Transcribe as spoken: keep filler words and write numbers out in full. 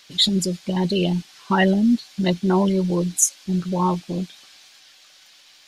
Sections of Gardere Highland, Magnolia Woods and Wildwood.